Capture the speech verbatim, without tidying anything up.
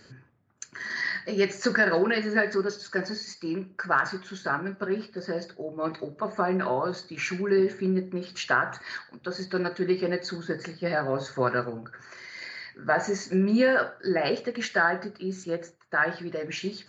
Jetzt zu Corona ist es halt so, dass das ganze System quasi zusammenbricht. Das heißt, Oma und Opa fallen aus, die Schule findet nicht statt und das ist dann natürlich eine zusätzliche Herausforderung. Was es mir leichter gestaltet ist, jetzt, da ich wieder im Schicht